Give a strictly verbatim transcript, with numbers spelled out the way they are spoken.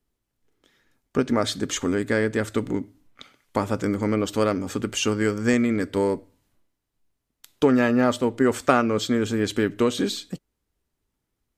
Προετοιμάσετε ψυχολογικά, γιατί αυτό που πάθατε ενδεχομένως τώρα με αυτό το επεισόδιο δεν είναι το το νιανιά στο οποίο φτάνω συνήθως σε τέτοιες περιπτώσεις.